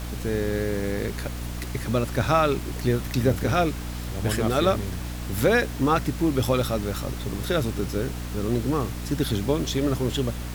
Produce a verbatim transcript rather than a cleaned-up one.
את קבלת קהל, קליטת קהל, וכן הלאה, ומה הטיפול בכל אחד ואחד. עכשיו, מתחיל לעשות את זה, זה לא נגמר. עשיתי חשבון שאם אנחנו נשאיר